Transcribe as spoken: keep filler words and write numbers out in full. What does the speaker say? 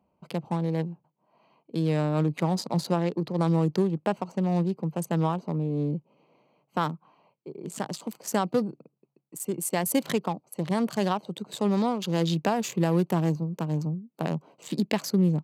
qu'apprend un élève et heu, en l'occurrence, en soirée autour d'un mojito, j'ai pas forcément envie qu'on me fasse la morale sur mes enfin et ça je trouve que c'est un peu c'est c'est assez fréquent, c'est rien de très grave, surtout que sur le moment, je réagis pas, je suis là: «Oui, tu as raison, tu as raison, tu as» je suis hyper soumise, hein.